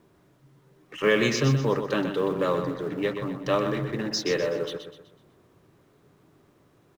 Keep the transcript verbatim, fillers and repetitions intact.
Realizan, por tanto, la auditoría contable y financiera de los